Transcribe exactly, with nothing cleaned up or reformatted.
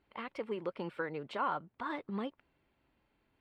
actively looking for a new job, but might